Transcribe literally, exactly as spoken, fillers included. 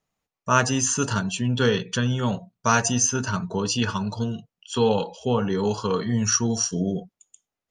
巴基斯坦军队征用巴基斯坦国际航空做货流和运输服务。